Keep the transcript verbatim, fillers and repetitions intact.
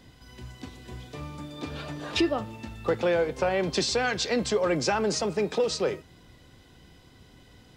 Cuba. Quickly out of time. To search into or examine something closely.